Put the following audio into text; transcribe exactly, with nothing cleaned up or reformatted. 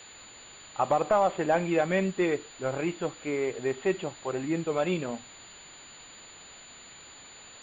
Apartábase lánguidamente los rizos que, deshechos por el viento marino,